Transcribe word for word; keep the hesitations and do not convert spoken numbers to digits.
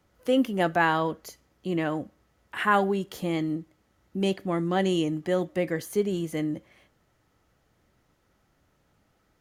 thinking about, you know, how we can make more money and build bigger cities and